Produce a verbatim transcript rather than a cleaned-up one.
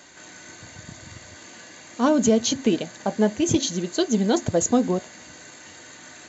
audi а четыре тысяча девятьсот девяносто восьмой год